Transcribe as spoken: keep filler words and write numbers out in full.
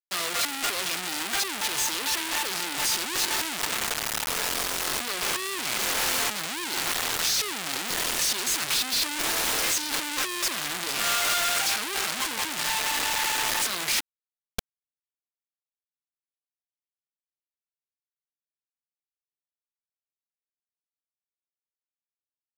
中国人民政治协商会议全体代表，有工人、农民、市民、学校师生、机关工作人员、城防部队，总数